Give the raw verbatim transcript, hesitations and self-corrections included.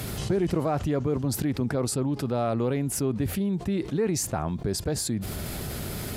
Ben ritrovati a Bourbon Street, un caro saluto da Lorenzo De Finti. Le ristampe, spesso i